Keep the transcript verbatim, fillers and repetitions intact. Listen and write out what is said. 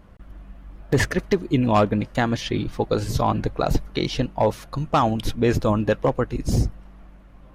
Descriptive inorganic chemistry focuses on the classification of compounds based on their properties.